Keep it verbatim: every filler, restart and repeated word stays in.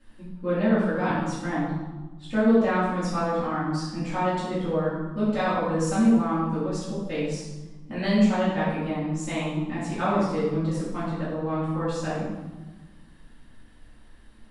who had never forgotten his friend, struggled down from his father's arms and trotted to the door, looked out over the sunny lawn with a wistful face, and then trotted back again, saying, as he always did when disappointed of a longed-for sight,